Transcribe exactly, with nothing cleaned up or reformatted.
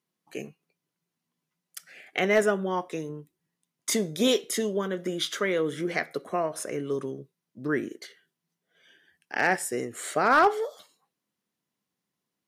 walking. And as I'm walking, to get to one of these trails, you have to cross a little bridge. I said, Father,